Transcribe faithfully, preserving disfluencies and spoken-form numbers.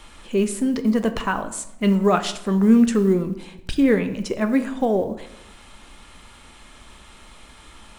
hastened into the palace and rushed from room to room, peering into every hole